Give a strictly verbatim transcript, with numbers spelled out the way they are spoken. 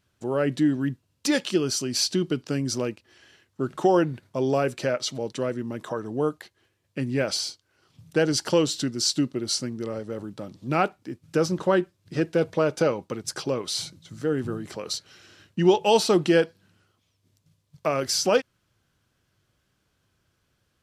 where I do ridiculously stupid things like record a live cast while driving my car to work. And yes, that is close to the stupidest thing that I've ever done. Not, it doesn't quite hit that plateau, but it's close. It's very, very close. You will also get a slight